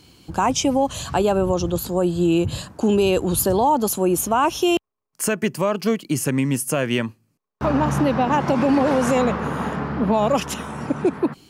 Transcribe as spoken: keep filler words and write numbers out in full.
Качево, а я вивожу до своєї куми у село, до своєї свахи. Це підтверджують і самі місцеві. У нас небагато, бо ми возили в город.